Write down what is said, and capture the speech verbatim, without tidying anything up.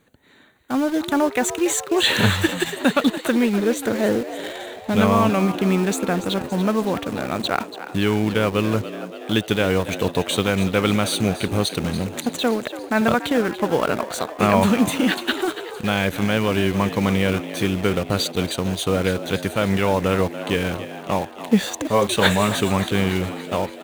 Ja, men vi kan åka skridskor. Det var lite mindre ståhej. Men ja. Det var nog mycket mindre studenter som kommer på vårterminen, tror jag. Jo, det är väl lite det jag har förstått också. Det är, det är väl mest som åker på höstterminen. Jag tror det. Men det var kul på våren också. Ja. Nej, för mig var det ju, man kommer ner till Budapest liksom, så är det trettiofem grader och eh, ja, högsommar. Så man kan ju, ja,